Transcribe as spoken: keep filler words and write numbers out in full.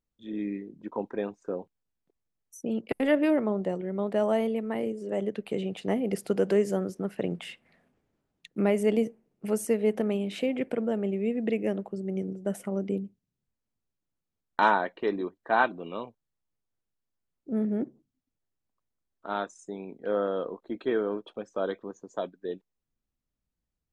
de, de compreensão. Sim, eu já vi o irmão dela. O irmão dela, ele é mais velho do que a gente, né? Ele estuda dois anos na frente. Mas ele, você vê também, é cheio de problema. Ele vive brigando com os meninos da sala dele. Ah, aquele, o Ricardo, não? Uhum. Ah, sim. Ah, o que que é a última história que você sabe dele?